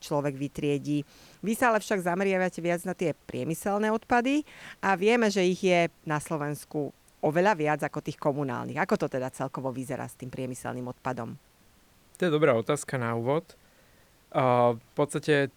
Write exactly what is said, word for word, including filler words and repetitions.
človek vytriedí. Vy sa ale však zameriavate viac na tie priemyselné odpady a vieme, že ich je na Slovensku oveľa viac ako tých komunálnych. Ako to teda celkovo vyzerá s tým priemyselným odpadom? To je dobrá otázka na úvod. Uh, v podstate